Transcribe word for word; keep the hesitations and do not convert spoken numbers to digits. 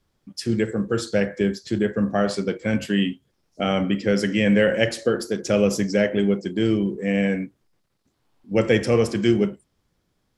two different perspectives, two different parts of the country, um, because again, they're experts that tell us exactly what to do, and what they told us to do would